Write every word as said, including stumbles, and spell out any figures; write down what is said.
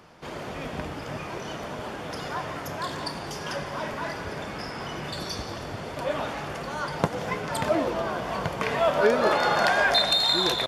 哎呦！